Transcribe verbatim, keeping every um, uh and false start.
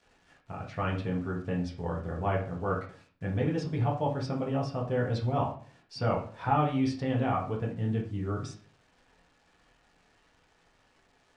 uh, trying to improve things for their life, their work. And maybe this will be helpful for somebody else out there as well. So how do you stand out with an end of year